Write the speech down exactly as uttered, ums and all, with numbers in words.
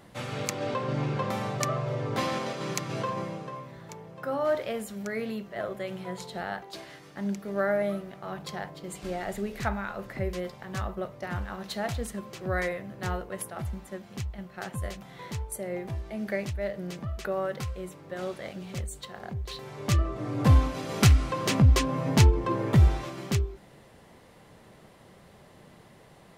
God is really building his church and growing our churches here. As we come out of COVID and out of lockdown, our churches have grown now that we're starting to meet in person. So in Great Britain, God is building his church.